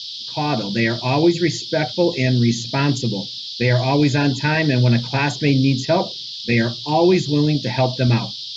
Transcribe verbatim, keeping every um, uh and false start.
Caudal. They are always respectful and responsible. They are always on time, and when a classmate needs help, they are always willing to help them out.